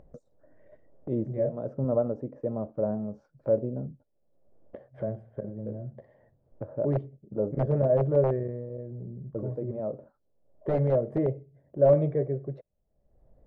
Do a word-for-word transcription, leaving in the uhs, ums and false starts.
Y se Ya, llama, es una banda así que se llama Franz Ferdinand. Franz Ferdinand. Ajá. Uy, los, me suena, es la de... los de ¿cómo se Take Me llama? Out. Take Me Out, sí. La única que escuché